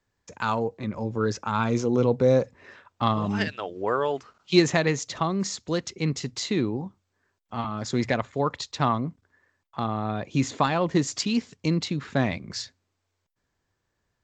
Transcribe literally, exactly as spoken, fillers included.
out and over his eyes a little bit. Um, what in the world? He has had his tongue split into two. Uh, so he's got a forked tongue. Uh, he's filed his teeth into fangs.